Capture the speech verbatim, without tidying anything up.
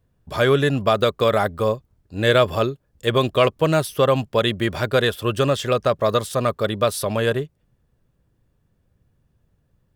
violin ବାଦକ ରାଗ, ନେରଭଲ୍ ଏବଂ କଳ୍ପନାଶ୍ୱରମ୍ ପରି ବିଭାଗରେ ସୃଜନଶୀଳତା ପ୍ରଦର୍ଶନ କରିବା ସମୟରେ